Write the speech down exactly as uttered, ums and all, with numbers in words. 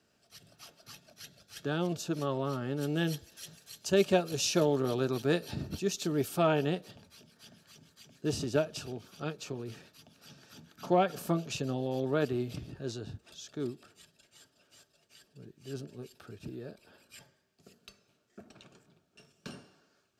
down to my line, and then take out the shoulder a little bit just to refine it. This is actual, actually quite functional already as a scoop, but it doesn't look pretty yet.